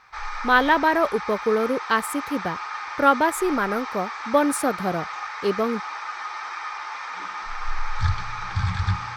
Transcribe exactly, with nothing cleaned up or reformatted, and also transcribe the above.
ମାଲାବାର ଉପକୂଳରୁ ଆସିଥିବା ପ୍ରବାସୀମାନଙ୍କ ବଂଶଧର ଏବଂ